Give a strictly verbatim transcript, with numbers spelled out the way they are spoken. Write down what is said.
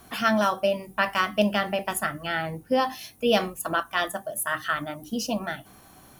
ทางเราเป็นประการเป็นการไปประสานงานเพื่อเตรียมสำหรับการจะเปิดสาขานั้นที่เชียงใหม่